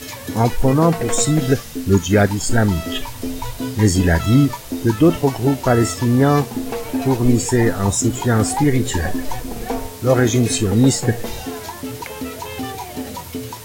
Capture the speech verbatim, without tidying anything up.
en prenant pour cible le djihad islamique. Mais il a dit que d'autres groupes palestiniens fournissaient un soutien spirituel. Le régime sioniste